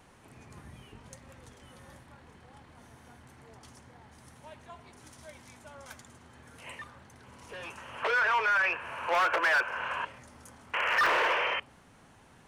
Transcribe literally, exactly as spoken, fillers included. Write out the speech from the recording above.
Don't get too crazy, it's alright. Clear Hill nine, long command.